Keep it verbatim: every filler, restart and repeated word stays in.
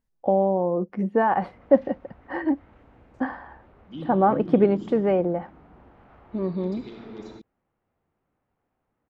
Oo, güzel. Tamam, iki bin üç yüz elli. Hı hı.